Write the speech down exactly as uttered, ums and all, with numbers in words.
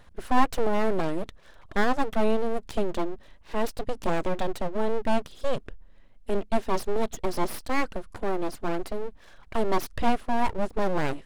Before tomorrow night, all the grain in the kingdom has to be gathered into one big heap, and if as much as a stalk of corn is wanting, I must pay for it with my life.